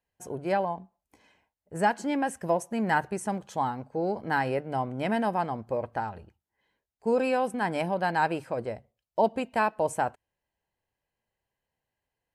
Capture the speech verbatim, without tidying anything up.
udialo? Začneme s kvostným nadpisom k článku na jednom nemenovanom portáli. Kuriózna nehoda na východe. Opitá posádka.